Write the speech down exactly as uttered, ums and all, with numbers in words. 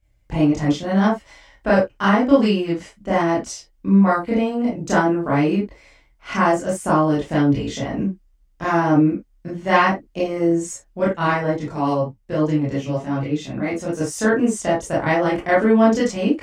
paying attention enough. But I believe that marketing done right has a solid foundation. Um, that is what I like to call building a digital foundation, right? So it's a certain steps that I like everyone to take